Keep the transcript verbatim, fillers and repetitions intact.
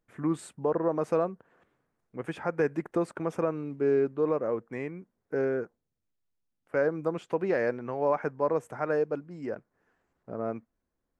فلوس بره مثلا، مفيش حد هيديك تاسك مثلا بدولار او اتنين. آه، فاهم؟ ده مش طبيعي يعني، ان هو واحد بره استحالة يقبل بيه يعني. انا